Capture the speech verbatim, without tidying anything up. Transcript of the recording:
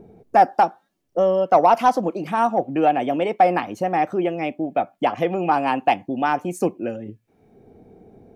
แต่แต่เออแต่ว่าถ้าสมมุติอีก ห้าหก เดือนน่ะยังไม่ได้ไปไหนใช่มั้ยคือยังไงกูแบบอยากให้มึงมางานแต่งกูมากที่สุดเลย